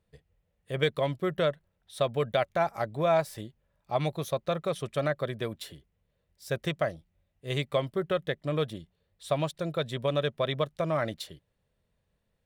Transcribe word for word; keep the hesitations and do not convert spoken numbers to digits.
ଏବେ କମ୍ପ୍ୟୁଟର ସବୁ ଡାଟା ଆଗୁଆ ଆସି ଆମକୁ ସତର୍କ ସୂଚନା କରିଦେଉଛି, ସେଥିପାଇଁ ଏହି କମ୍ପ୍ୟୁଟର ଟେକ୍ନୋଲୋଜି ସମସ୍ତଙ୍କ ଜୀବନରେ ପରିବର୍ତ୍ତନ ଆଣିଛି ।